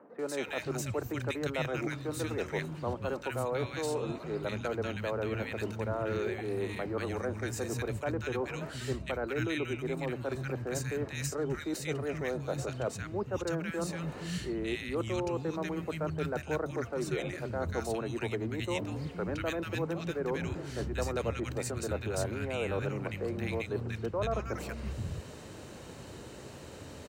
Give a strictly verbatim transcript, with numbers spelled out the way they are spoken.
hacer un fuerte hincapié en la reducción del riesgo. Vamos a estar enfocados a eso. Eh, lamentablemente ahora viene esta temporada de eh, mayor recurrencia de incendios forestales, pero en paralelo, y lo que queremos dejar un precedente es reducir el riesgo de desastre. O sea, mucha prevención. Eh, y otro tema muy importante es la corresponsabilidad. Acá somos un equipo pequeñito, tremendamente potente, pero necesitamos la participación de la ciudadanía, de los organismos técnicos, de, de toda la región.